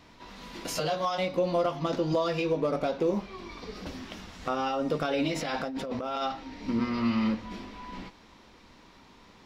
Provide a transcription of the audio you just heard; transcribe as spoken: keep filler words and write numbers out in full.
Assalamualaikum warahmatullahi wabarakatuh. uh, Untuk kali ini saya akan coba hmm,